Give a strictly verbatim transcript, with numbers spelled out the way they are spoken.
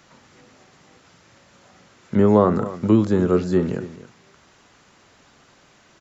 милана был день рождения